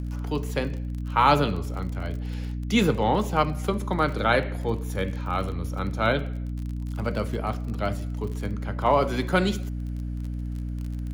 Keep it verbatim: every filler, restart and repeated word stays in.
Prozent Haselnussanteil. Diese Bons haben fünf Komma drei Prozent Haselnussanteil, aber dafür achtunddreißig Prozent Kakao. Also Sie können nicht